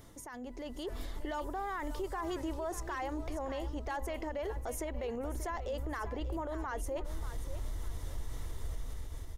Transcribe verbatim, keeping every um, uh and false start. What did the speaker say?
सांगितले की लॉकडाऊन आणखी काही दिवस कायम ठेवणे हिताचे ठरेल असे बेंगळूरचा एक नागरिक म्हणून माझे